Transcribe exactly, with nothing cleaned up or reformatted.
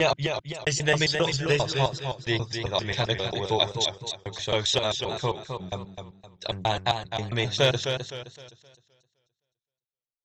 Yeah, yeah, yeah. I mean, there's lots of the mechanical work, so so so cool. Um, and and I mean,